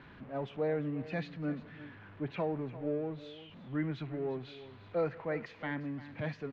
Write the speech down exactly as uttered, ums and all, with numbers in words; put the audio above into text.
Elsewhere in the New Testament, we're told of wars, rumors of wars, earthquakes, famines, pestilence.